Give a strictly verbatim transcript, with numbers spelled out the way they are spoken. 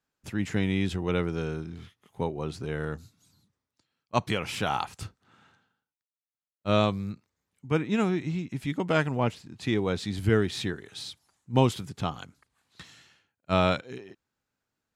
three trainees or whatever the quote was there, up the other shaft. Um, but, you know, he, if you go back and watch T O S, he's very serious most of the time. Uh,